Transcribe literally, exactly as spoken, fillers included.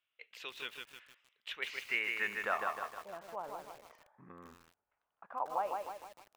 It's sort of twisted and dark. Yeah, that's what I like. Mm. I can't wait.